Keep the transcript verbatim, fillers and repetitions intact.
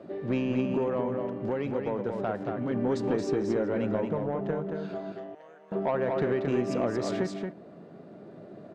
We go around worrying about the fact that in most places we are running out of water, or activities are restricted.